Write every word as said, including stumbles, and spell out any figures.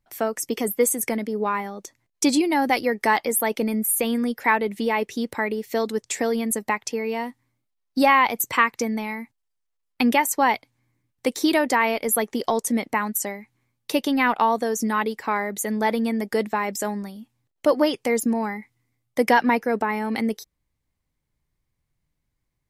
folks, because this is going to be wild. Did you know that your gut is like an insanely crowded V I P party filled with trillions of bacteria? Yeah, it's packed in there. And guess what? The keto diet is like the ultimate bouncer, kicking out all those naughty carbs and letting in the good vibes only. But wait, there's more. The gut microbiome and the